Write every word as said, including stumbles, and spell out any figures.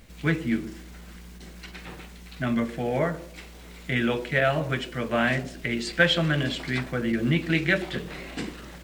with youth. Number four, a locale which provides a special ministry for the uniquely gifted.